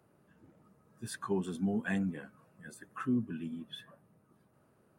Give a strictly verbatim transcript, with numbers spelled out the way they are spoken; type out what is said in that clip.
This causes more anger, as the crew believes.